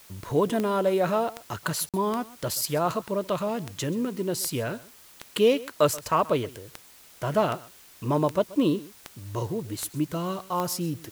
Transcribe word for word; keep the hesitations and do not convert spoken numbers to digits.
भोजनालयः अकस्मात् तस्याः पुरतः जन्मदिनस्य केक् अस्थापयत् तदा मम पत्नी बहु विस्मिता आसीत्।